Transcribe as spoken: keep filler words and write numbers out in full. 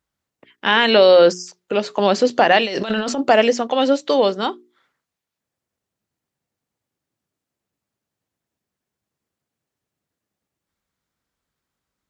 Ah, los, los, como esos parales. Bueno, no son parales, son como esos tubos, ¿no?